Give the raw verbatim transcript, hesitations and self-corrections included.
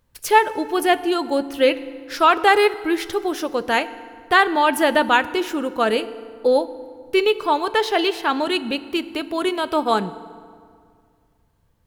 কচ্ছার উপজাতীয় গোত্রের সর্দারের পৃষ্ঠপোষকতায় তার মর্যাদা বাড়তে শুরু করে ও তিনি ক্ষমতাশালী সামরিক ব্যক্তিত্বে পরিণত হন।